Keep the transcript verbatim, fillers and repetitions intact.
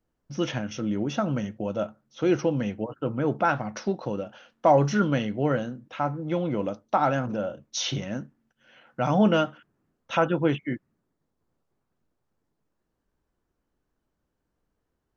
资产是流向美国的，所以说美国是没有办法出口的，导致美国人他拥有了大量的钱，然后呢，他就会去，